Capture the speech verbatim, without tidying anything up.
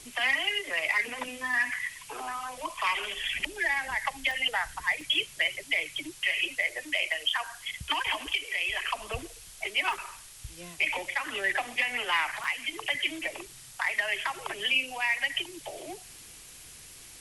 tế rồi an ninh uh, quốc phòng, đúng ra là công dân là phải biết về vấn đề chính trị, về vấn đề đời sống. Nói không chính trị là không đúng, em biết không? Yeah. Cái cuộc sống người công dân là phải dính tới chính trị, phải đời sống mình liên quan đến chính phủ.